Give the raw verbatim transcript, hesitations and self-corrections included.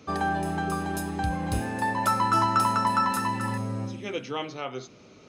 So here the drums have this